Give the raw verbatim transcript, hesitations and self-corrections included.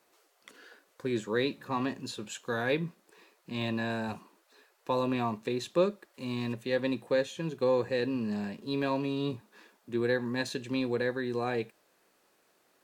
Please rate, comment, and subscribe. And uh, follow me on Facebook. And if you have any questions, go ahead and uh, email me, do whatever, message me, whatever you like.